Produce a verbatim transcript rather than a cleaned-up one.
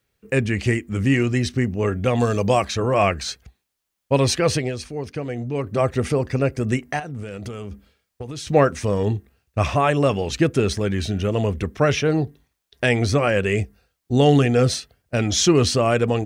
educate the view these people are dumber than a box of rocks. While discussing his forthcoming book, Doctor Phil connected the advent of, well, this smartphone to high levels, get this, ladies and gentlemen, of depression, anxiety, loneliness, and suicide among